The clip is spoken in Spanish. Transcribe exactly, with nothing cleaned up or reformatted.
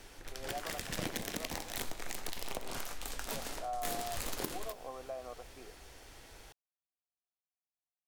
que da con la contaminación, la de seguro o la de no residuos.